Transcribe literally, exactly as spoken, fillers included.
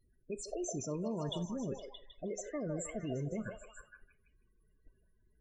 Its faces are large and white, and its hair is heavy and black.